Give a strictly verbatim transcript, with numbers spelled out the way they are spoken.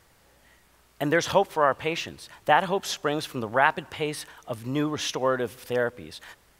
And there's hope for our patients. That hope springs from the rapid pace of new restorative therapies.